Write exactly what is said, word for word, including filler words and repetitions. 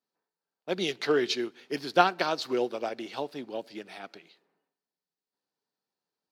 Let me encourage you. It is not God's will that I be healthy, wealthy, and happy.